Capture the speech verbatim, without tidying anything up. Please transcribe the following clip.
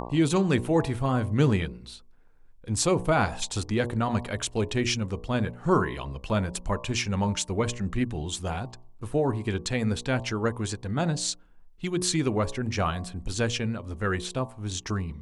He is only forty-five millions. And so fast does the economic exploitation of the planet hurry on the planet's partition amongst the Western peoples that, before he could attain the stature requisite to menace, he would see the Western giants in possession of the very stuff of his dream.